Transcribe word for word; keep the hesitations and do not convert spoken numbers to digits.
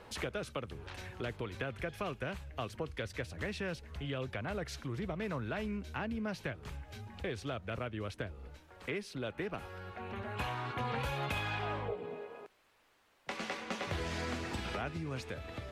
que t'has perdut, l'actualitat que et falta, els podcasts que segueixes i el canal exclusivament online Ànima Estel. És l'app de Ràdio Estel. És la teva app. Ràdio Estel.